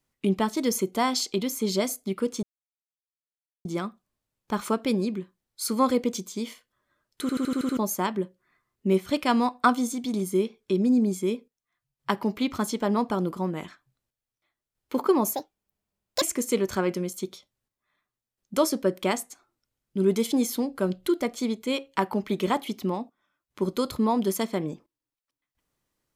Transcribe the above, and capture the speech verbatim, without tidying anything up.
une partie de ses tâches et de ses gestes du quotidien, parfois pénibles, souvent répétitifs, tout, tout, tout, tout pensables, mais fréquemment invisibilisés et minimisés, accomplis principalement par nos grands-mères. Pour commencer, qu'est-ce que c'est le travail domestique ? Dans ce podcast, nous le définissons comme toute activité accomplie gratuitement pour d'autres membres de sa famille.